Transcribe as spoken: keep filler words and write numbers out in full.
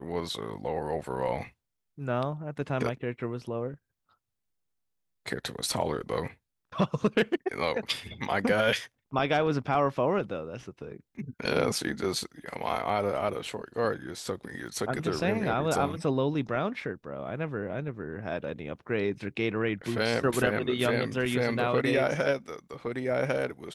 was uh, lower overall. No, at the time Yeah, my character was lower. character was taller though. You know, my guy. My guy was a power forward though. That's the thing. Yeah, so you just, you know, I, I, had a, I had a short guard. You just took me, you took I'm it to just the rim saying, I every was I was time. a lowly brown shirt, bro. I never I never had any upgrades or Gatorade boosts or Fam, whatever fam, the the youngins fam, are using fam. The hoodie I nowadays. had, the, the hoodie I had was